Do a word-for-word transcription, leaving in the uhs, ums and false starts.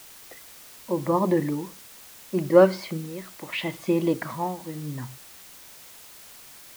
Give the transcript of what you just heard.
Au bord de l'eau, ils doivent s'unir pour chasser les grands ruminants.